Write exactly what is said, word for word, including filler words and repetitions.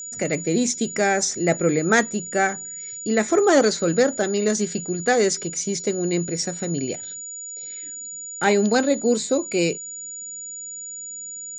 características, la problemática y la forma de resolver también las dificultades que existen en una empresa familiar. Hay un buen recurso que